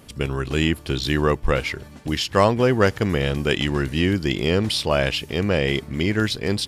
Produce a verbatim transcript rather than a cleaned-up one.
has been relieved to zero pressure. We strongly recommend that you review the M slash M A meters installation